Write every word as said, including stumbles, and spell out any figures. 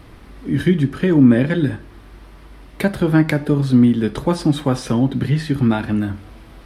Rue du Pré aux Merles, quatre-vingt-quatorze mille trois cent soixante Bry-sur-Marne